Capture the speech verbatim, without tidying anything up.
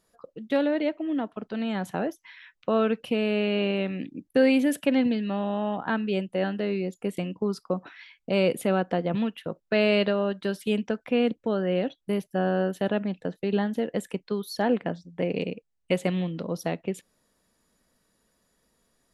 yo lo vería como una oportunidad, ¿sabes? Porque mm, tú dices que en el mismo ambiente donde vives, que es en Cusco, eh, se batalla mucho, pero yo siento que el poder de estas herramientas freelancer es que tú salgas de ese mundo, o sea, que